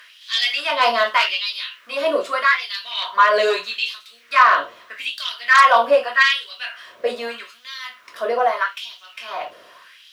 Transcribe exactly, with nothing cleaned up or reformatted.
อะไรนี่ยังไงงานแต่งยังไงเนี่ยนี่ให้หนูช่วยได้เลยนะบอกมาเลยยินดีทำทุกอย่างเป็นพิธีกรก็ได้ร้องเพลงก็ได้หรือว่าแบบไปยืนอยู่ข้างหน้าเขาเรียกว่าอะไรรับแขกรับแขก